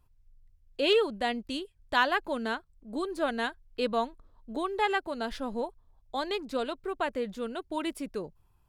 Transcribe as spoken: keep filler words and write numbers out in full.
এই উদ্যানটি তালাকোনা, গুঞ্জনা এবং গুন্ডালাকোনা সহ অনেক জলপ্রপাতের জন্য পরিচিত।